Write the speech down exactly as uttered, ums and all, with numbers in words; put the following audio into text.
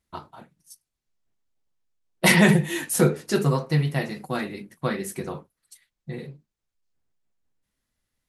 あ、あります。そう、ちょっと乗ってみたいで怖いで、怖いですけど。えー